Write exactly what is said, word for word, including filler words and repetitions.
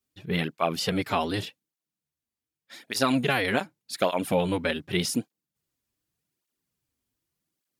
ved hjelp av kjemikalier. Hvis han greier det, skal han få Nobelprisen.